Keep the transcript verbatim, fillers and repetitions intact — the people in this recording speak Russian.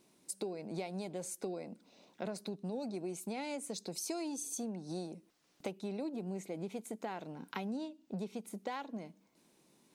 достоин, я недостоин. Растут ноги, выясняется, что все из семьи. Такие люди мыслят дефицитарно. Они дефицитарны